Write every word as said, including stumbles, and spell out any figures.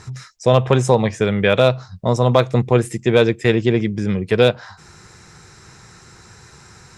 Sonra polis olmak istedim bir ara. Ondan sonra baktım polislik de birazcık tehlikeli gibi bizim ülkede.